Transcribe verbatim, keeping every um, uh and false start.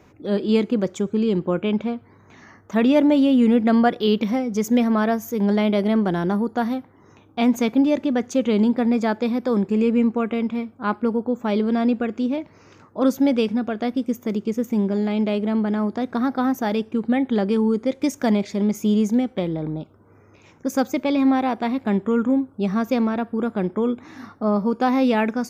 Year के बच्चों के लिए इम्पोर्टेंट है। थर्ड ईयर में ये यूनिट नंबर एट है जिसमें हमारा सिंगल लाइन डायग्राम बनाना होता है। एंड सेकेंड ईयर के बच्चे ट्रेनिंग करने जाते हैं तो उनके लिए भी इम्पोर्टेंट है। आप लोगों को फाइल बनानी पड़ती है और उसमें देखना पड़ता है कि किस तरीके से सिंगल लाइन डायग्राम बना होता है, कहाँ कहाँ सारे इक्विपमेंट लगे हुए थे, किस कनेक्शन में, सीरीज़ में, पैरेलल में। तो सबसे पहले हमारा आता है कंट्रोल रूम। यहाँ से हमारा पूरा कंट्रोल होता है यार्ड का